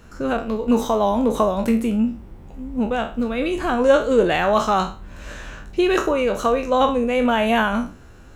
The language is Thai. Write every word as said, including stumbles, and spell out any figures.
คือแบบหนูหนูขอร้องหนูขอร้องจริงๆหนูแบบหนูไม่มีทางเลือกอื่นแล้วอะค่ะพี่ไปคุยกับเขาอีกรอบนึงได้ไหมอะ